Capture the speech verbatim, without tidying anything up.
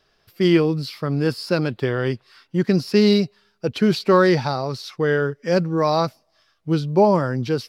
fields from this cemetery, you can see a two-story house where Ed Roth was born just